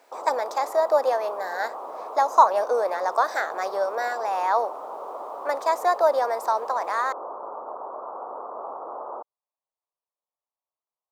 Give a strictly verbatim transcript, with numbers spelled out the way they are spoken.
แต่มันแค่เสื้อตัวเดียวเองนะแล้วของอย่างอื่นนะเราก็หามาเยอะมากแล้วมันแค่เสื้อตัวเดียวมันซ้อมต่อได้